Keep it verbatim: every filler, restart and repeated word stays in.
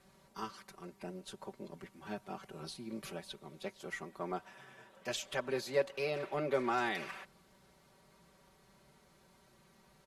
acht und dann zu gucken, ob ich um halb acht oder sieben, vielleicht sogar um sechs Uhr schon komme, das stabilisiert Ehen ungemein.